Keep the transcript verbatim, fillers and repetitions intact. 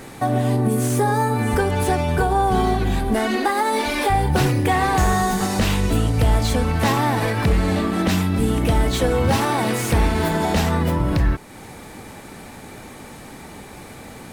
네 손 꼭 잡고 난 말해볼까. 네가 좋다고 네가 좋아서